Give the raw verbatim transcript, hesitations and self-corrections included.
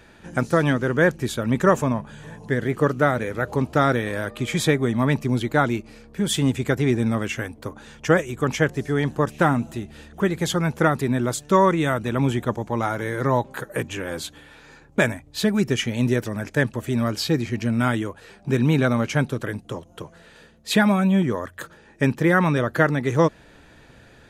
Antonio De Robertis al microfono per ricordare e raccontare a chi ci segue i momenti musicali più significativi del Novecento, cioè i concerti più importanti, quelli che sono entrati nella storia della musica popolare, rock e jazz. Bene, seguiteci indietro nel tempo fino al sedici gennaio del millenovecentotrentotto. Siamo a New York, entriamo nella Carnegie Hall